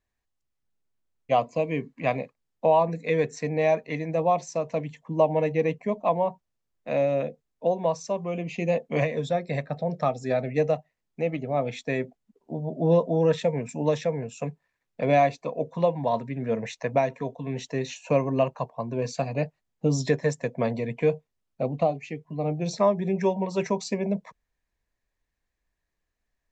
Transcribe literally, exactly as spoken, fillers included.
Ya tabii yani o anlık evet senin eğer elinde varsa tabii ki kullanmana gerek yok ama e, olmazsa böyle bir şeyde ö- özellikle hackathon tarzı yani ya da ne bileyim abi işte u- u- uğraşamıyorsun, ulaşamıyorsun. E, veya işte okula mı bağlı bilmiyorum işte belki okulun işte serverlar kapandı vesaire hızlıca test etmen gerekiyor. Ya bu tarz bir şey kullanabilirsin ama birinci olmanıza çok sevindim.